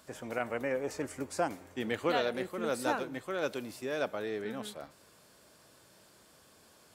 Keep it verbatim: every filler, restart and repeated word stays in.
Es un gran remedio, es el Fluxan. Sí, mejora, claro, mejora, la, la, mejora la tonicidad de la pared venosa. Uh-huh.